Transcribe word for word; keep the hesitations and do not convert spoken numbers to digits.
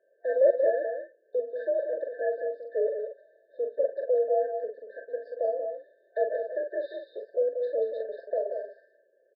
A letter in short at the present state, he put over the department store and establishes his own trade in space.